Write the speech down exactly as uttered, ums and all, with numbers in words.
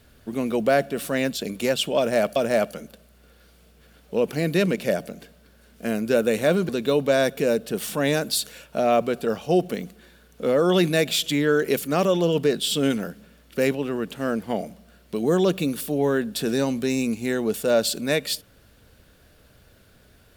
We're going to go back to France, and guess what happened? Well, a pandemic happened. And uh, they haven't been able to go back uh, to France, uh, but they're hoping uh, early next year, if not a little bit sooner, to be able to return home. But we're looking forward to them being here with us next